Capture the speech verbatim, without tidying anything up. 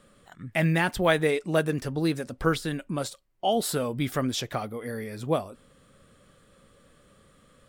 them. And that's why they led them to believe that the person must also be from the Chicago area as well.